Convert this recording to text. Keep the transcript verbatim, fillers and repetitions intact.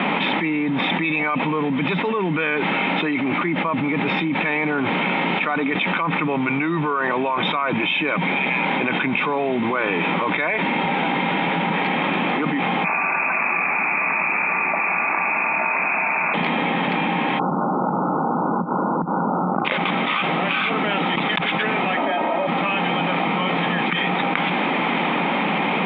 speed, speeding up a little bit, just a little bit, so you can creep up and get the sea painter and try to get you comfortable maneuvering alongside the ship in a controlled way, okay? You'll be...